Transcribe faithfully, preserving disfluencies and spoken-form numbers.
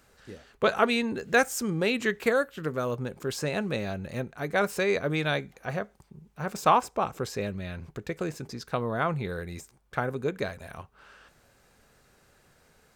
Yeah. But I mean, that's some major character development for Sandman, and I gotta say, I mean, I, I have I have a soft spot for Sandman, particularly since he's come around here and he's kind of a good guy now.